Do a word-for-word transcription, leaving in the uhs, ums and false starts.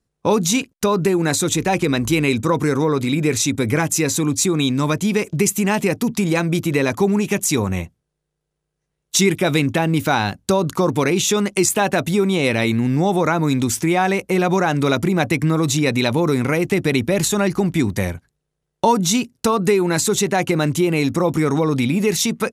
Oggi Todd è una società che mantiene il proprio ruolo di leadership grazie a soluzioni innovative destinate a tutti gli ambiti della comunicazione. Circa vent'anni fa, Todd Corporation è stata pioniera in un nuovo ramo industriale elaborando la prima tecnologia di lavoro in rete per i personal computer. Oggi Todd è una società che mantiene il proprio ruolo di leadership